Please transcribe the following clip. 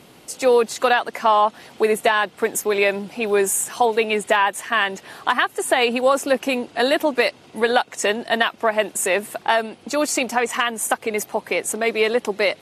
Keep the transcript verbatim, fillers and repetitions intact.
George got out the car with his dad, Prince William. He was holding his dad's hand. I have to say he was looking a little bit reluctant and apprehensive. Um, George seemed to have his hands stuck in his pocket, so maybe a little bit